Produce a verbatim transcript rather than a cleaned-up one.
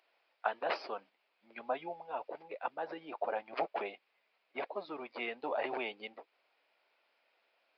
Anderson nyuma y'umwaka umwe amaze yikoranye ubukwe yakoze urugendo ari wenyine